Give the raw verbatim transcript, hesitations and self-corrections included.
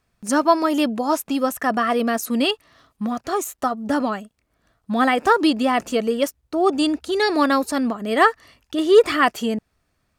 जब मैले बस दिवसका बारेमा सुनेँ म त स्तब्ध भएँ। मलाई त विद्यार्थीहरूले यस्तो दिन किन मनाउँछन् भनेर केही थाहा थिएन।